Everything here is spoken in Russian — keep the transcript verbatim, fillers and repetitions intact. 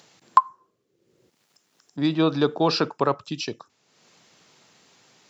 видео для кошек про птичек